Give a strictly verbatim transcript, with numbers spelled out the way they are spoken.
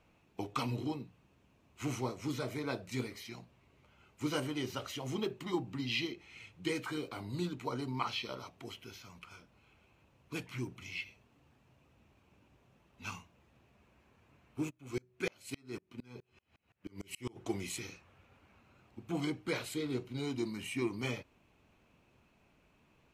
Au Cameroun, vous, voyez, vous avez la direction, vous avez les actions. Vous n'êtes plus obligé d'être à mille pour aller marcher à la poste centrale. Vous n'êtes plus obligé. Non. Vous pouvez percer les pneus de monsieur le commissaire. Vous pouvez percer les pneus de monsieur le maire.